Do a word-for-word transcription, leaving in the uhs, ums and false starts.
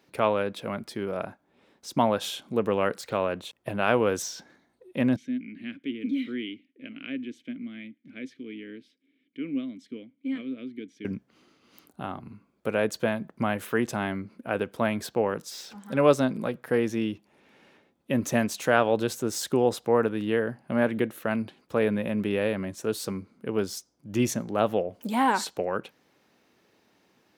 college. I went to a smallish liberal arts college, and I was innocent and happy and yeah. free. And I just spent my high school years doing well in school. Yeah. I was, I was a good student. Um, but I'd spent my free time either playing sports, uh-huh. and it wasn't like crazy intense travel, just the school sport of the year. I mean, I had a good friend play in the N B A. I mean, so there's some, it was decent level yeah. sport.